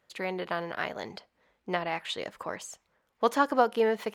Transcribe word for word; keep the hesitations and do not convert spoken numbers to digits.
stranded on an island. Not actually, of course. We'll talk about gamification